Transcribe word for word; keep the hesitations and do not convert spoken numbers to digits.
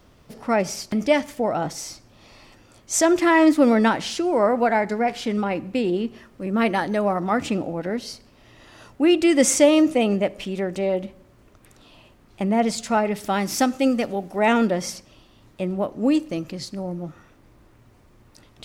Christ and death for us. Sometimes when we're not sure what our direction might be, we might not know our marching orders, we do the same thing that Peter did, and that is try to find something that will ground us in what we think is normal.